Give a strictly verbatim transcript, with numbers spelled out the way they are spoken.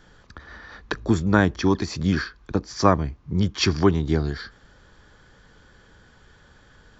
Так узнай, чего ты сидишь, этот самый, ничего не делаешь.